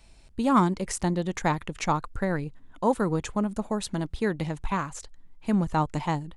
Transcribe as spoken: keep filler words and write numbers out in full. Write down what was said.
Beyond extended a tract of chalk prairie, over which one of the horsemen appeared to have passed, him without the head.